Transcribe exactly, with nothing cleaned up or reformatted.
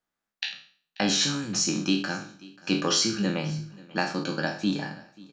Això ens indica que possiblement la fotografia